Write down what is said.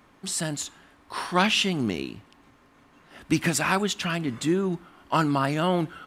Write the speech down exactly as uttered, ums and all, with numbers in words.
sense crushing me because I was trying to do on my own